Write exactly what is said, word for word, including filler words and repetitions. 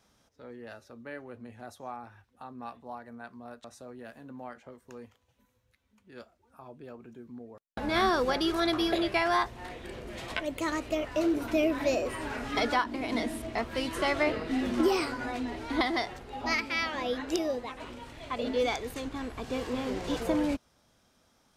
So yeah, so bear with me. That's why I'm not vlogging that much. So yeah, end of March, hopefully, yeah, I'll be able to do more. No, what do you want to be when you grow up? A doctor in service. A doctor and a, a food server? Yeah. But how do I do that? How do you do that at the same time? I don't know. Eat some of your